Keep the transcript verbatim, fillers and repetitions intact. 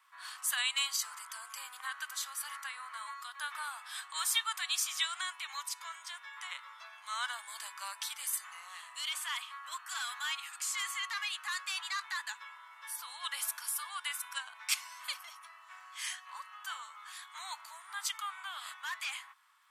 最年少で探偵になったと称されたようなお方がお仕事に市場なんて持ち込んじゃってまだまだガキですね。うるさい。僕はお前に復讐するために探偵になったんだ。そうですかそうですかおっともうこんな時間だ。待て。